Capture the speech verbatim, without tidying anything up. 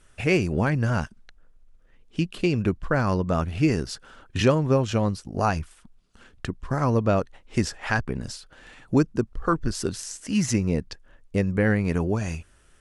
Hey, why not? He came to prowl about his, Jean Valjean's life, to prowl about his happiness, with the purpose of seizing it and bearing it away.